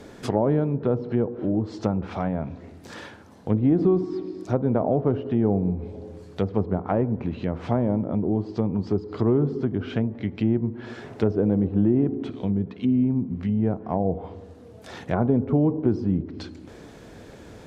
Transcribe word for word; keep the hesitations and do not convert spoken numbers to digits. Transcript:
freuen, dass wir Ostern feiern. Und Jesus hat in der Auferstehung, das, was wir eigentlich ja feiern an Ostern, uns das größte Geschenk gegeben, dass er nämlich lebt und mit ihm wir auch. Er hat den Tod besiegt.